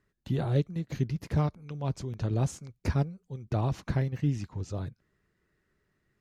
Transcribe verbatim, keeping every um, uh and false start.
Die eigene Kreditkartennummer zu hinterlassen kann und darf kein Risiko sein.